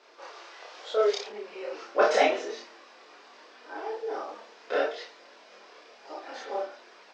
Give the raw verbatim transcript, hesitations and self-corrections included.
Sorry, can you hear me? What time is it? I don't know. About half past one.